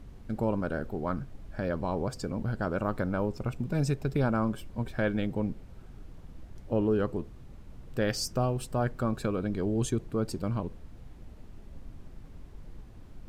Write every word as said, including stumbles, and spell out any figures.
kolme D-kuvan heidän vauvasta silloin, kun he kävi Rakenne-Ultrassa, mutta en sitten tiedä, onko heillä niin kuin ollut joku testaus, tai onko se ollut jotenkin uusi juttu, että sit on haluttu